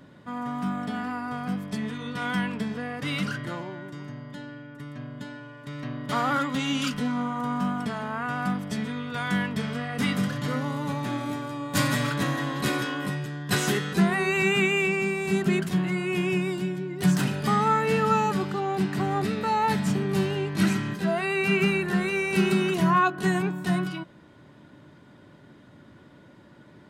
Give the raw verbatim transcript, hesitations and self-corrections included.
Have to learn to let it go. Are we gonna have to learn to let it go? I said, baby, please, are you ever gonna come back to me? 'Cause lately I've been thinking